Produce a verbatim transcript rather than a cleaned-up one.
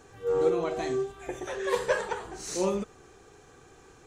Don't know what time. All